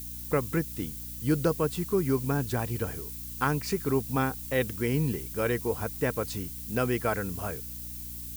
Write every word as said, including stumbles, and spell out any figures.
प्रवृत्ति युद्धपछिको युगमा जारी रह्यो। आंशिक रूपमा एड गेइनले गरेको हत्यापछि नवीकरण भयो।